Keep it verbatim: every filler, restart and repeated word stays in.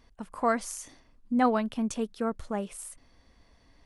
Of course, no one can take your place.